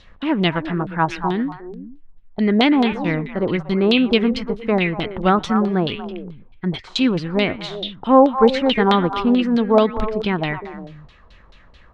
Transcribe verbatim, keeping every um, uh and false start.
I have never come across one. And the men answered that it was the name given to the fairy that dwelt in the lake, and that she was rich, oh, richer than all the kings in the world put together.